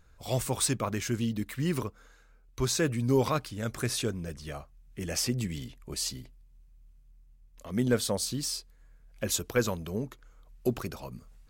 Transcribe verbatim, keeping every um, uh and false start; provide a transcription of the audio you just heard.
renforcé par des chevilles de cuivre, possède une aura qui impressionne Nadia et la séduit aussi. En mille neuf cent six, elle se présente donc au Prix de Rome.